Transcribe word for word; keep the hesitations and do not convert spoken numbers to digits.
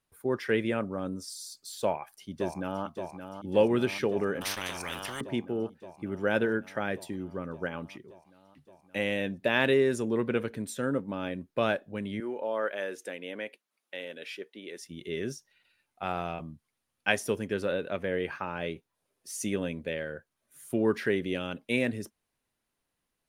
before Travion runs soft. He does not he does not lower the shoulder and try and run through people. He would rather try to run around you. And that is a little bit of a concern of mine. But when you are as dynamic and as shifty as he is, um, I still think there's a, a very high ceiling there for Travion and his